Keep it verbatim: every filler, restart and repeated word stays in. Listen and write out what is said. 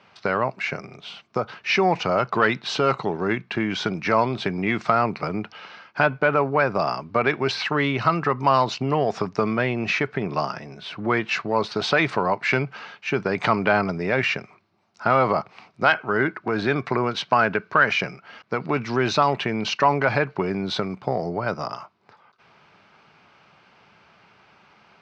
their options. The shorter Great Circle route to Saint John's in Newfoundland had better weather, but it was three hundred miles north of the main shipping lines, which was the safer option should they come down in the ocean. However, that route was influenced by a depression that would result in stronger headwinds and poor weather.